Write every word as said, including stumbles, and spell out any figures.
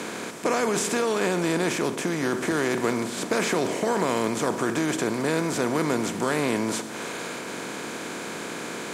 But I was still in the initial two-year period when special hormones are produced in men's and women's brains